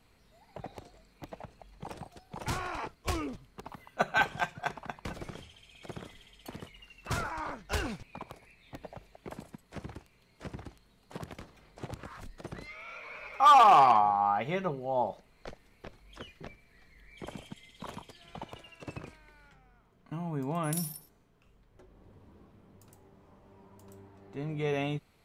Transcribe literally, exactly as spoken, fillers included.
Ah, I hit a wall. Oh, we won. Didn't get any.